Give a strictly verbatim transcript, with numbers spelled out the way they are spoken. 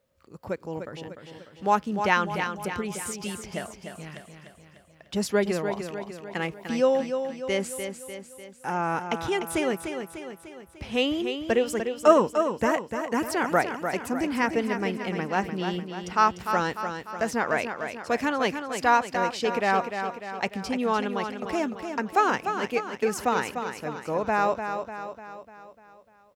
a quick little quick version. Little version. Walking, Walking downhill, down, it's a pretty down, steep down, hill. hill. Yeah. Yeah. Just regular, Just regular, regular and I feel, and I feel this, this, this uh, I can't I say, like, say, like, say, like, say, like, pain, pain, but it was like, it was oh, like, oh, that, that, that's, that's not right. Not right. Like, something right. happened something in my, in my left knee, knee top, front, front, that's not right. That's not right. So I kind of, like, stopped, I, like, shake it out, I continue on, I'm like, okay, I'm, I'm fine. Like, it, it was fine. So I would go about,